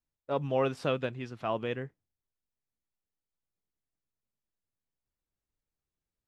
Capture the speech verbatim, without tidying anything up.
Uh, more so than he's a foul baiter.